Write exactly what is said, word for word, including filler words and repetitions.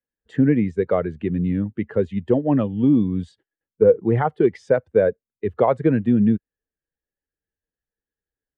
opportunities that God has given you, because you don't want to lose the, we have to accept that if God's going to do new